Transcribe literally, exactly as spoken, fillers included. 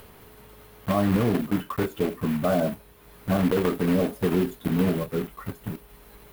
I know good crystal from bad, and everything else there is to know about crystal.